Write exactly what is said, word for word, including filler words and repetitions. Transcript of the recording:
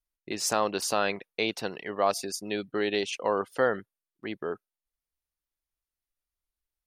His son designed Eaton Eras's new British oil firm, Liebherr.